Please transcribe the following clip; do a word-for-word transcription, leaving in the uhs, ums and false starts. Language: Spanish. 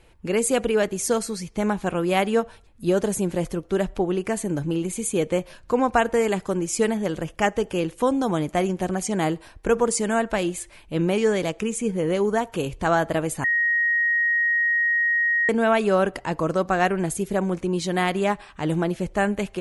Grecia privatizó su sistema ferroviario y otras infraestructuras públicas en dos mil diecisiete como parte de las condiciones del rescate que el Fondo Monetario Internacional proporcionó al país en medio de la crisis de deuda que estaba atravesando. Nueva York acordó pagar una cifra multimillonaria a los manifestantes que